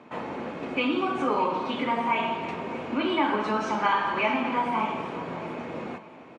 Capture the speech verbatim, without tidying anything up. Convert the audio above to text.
手荷物をお引きください。無理なご乗車はおやめください。